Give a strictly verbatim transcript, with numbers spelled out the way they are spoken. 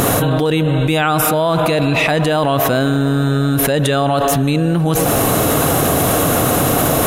واضرب بعصاك الحجر فانفجرت منه